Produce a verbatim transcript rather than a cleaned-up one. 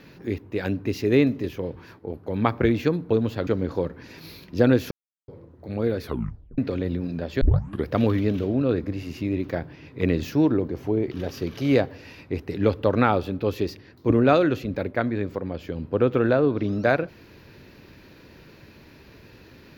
este, antecedentes o, o con más previsión, podemos actuar mejor. Ya no es solo, como era ese momento, la inundación, pero estamos viviendo uno de crisis hídrica en el sur, lo que fue la sequía, este, los tornados. Entonces, por un lado, los intercambios de información, por otro lado, brindar